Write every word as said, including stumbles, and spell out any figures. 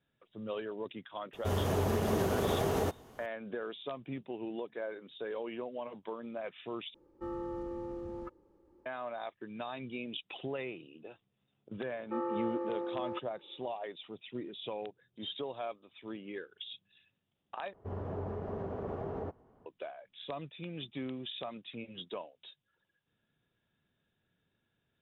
familiar rookie contracts. And there are some people who look at it and say, oh, you don't want to burn that first down after nine games played, then you the contract slides for three. So you still have the three years. I that some teams do, some teams don't.